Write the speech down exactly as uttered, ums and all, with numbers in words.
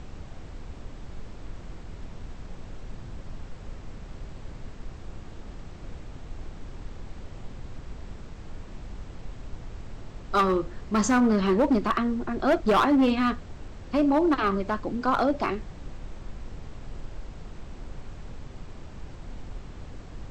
Ừ, mà sao người Hàn Quốc người ta ăn ăn ớt giỏi ghê ha. Thấy món nào người ta cũng có ớt cả.